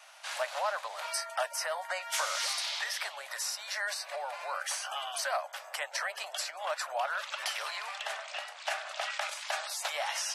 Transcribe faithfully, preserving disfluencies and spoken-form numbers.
like water balloons, until they burst. This can lead to seizures or worse. So, can drinking too much water kill you? Yes.